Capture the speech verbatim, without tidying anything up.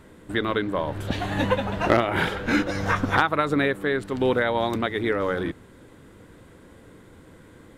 if you're not involved. uh, half a dozen airfares to Lord Howe Island, make a hero out of you.